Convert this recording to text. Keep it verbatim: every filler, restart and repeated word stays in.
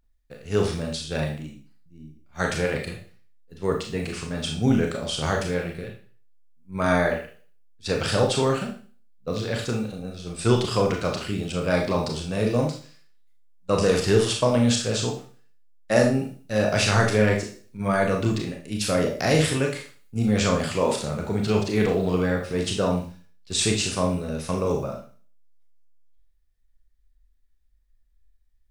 heel veel mensen zijn die, die hard werken. Het wordt denk ik voor mensen moeilijk als ze hard werken, maar ze hebben geldzorgen. Dat is echt een, een, dat is een veel te grote categorie in zo'n rijk land als in Nederland. Dat levert heel veel spanning en stress op. En uh, als je hard werkt, maar dat doet in iets waar je eigenlijk niet meer zo in gelooft. Nou, dan kom je terug op het eerdere onderwerp, weet je dan, te switchen van, uh, van loopbaan.